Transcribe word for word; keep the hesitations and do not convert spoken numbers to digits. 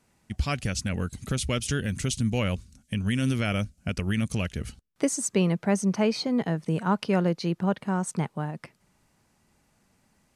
Podcast Network, Chris Webster and Tristan Boyle in Reno, Nevada at the Reno Collective. This has been a presentation of the Archaeology Podcast Network.